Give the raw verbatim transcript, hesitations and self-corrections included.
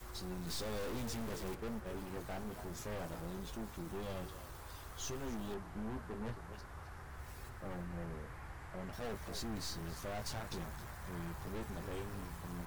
Så er der en ting, der tager igennem alle de her gamle kursører, der har været i studiet, det er, at Sønderjylland er ude på net, og en, øh, og en hård, præcis fyrre takler øh, på midten af banen, og man